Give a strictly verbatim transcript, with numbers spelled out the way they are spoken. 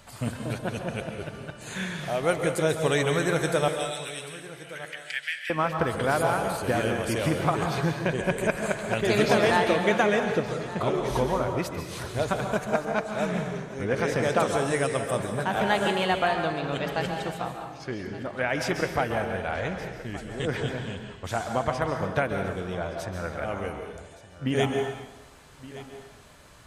A ver qué traes por ahí. No me digas que te la... ¿Qué más preclara? Te anticipa. ¿Qué talento? ¿Qué talento? ¿Cómo, cómo lo has visto? Me dejas sentado. Esto se llega tan fácil, ¿no? Haz una quiniela para el domingo, que estás enchufado. Sí, no, ahí siempre falla Herrera, ¿eh? O sea, va a pasar lo contrario de lo que diga el señor Herrera. Mira.